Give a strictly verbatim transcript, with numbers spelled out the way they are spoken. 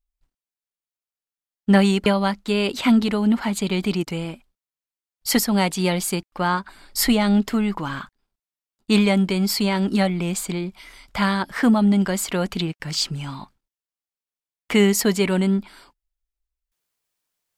너희 여호와께 향기로운 화제를 드리되 수송아지 열셋과 수양 둘과 일 년 된 수양 열넷을 다 흠없는 것으로 드릴 것이며 그 소재로는